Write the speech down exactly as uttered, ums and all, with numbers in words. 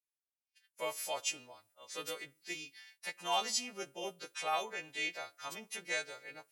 for Fortune one. So the, the technology with both the cloud and data coming together in a